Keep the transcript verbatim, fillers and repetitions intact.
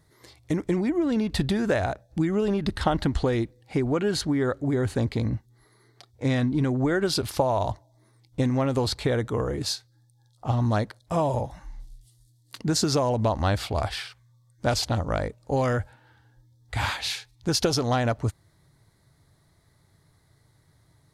And, and we really need to do that. We really need to contemplate, hey, what is we are we are thinking? And, you know, where does it fall in one of those categories? Um, like, oh, this is all about my flesh. That's not right. Or, gosh, this doesn't line up with